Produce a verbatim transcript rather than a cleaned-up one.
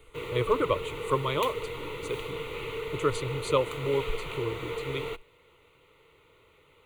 I have heard about you from my aunt, said he, addressing himself more particularly to me.